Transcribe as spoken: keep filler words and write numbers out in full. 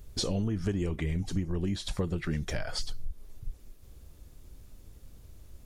only video game to be released for the Dreamcast.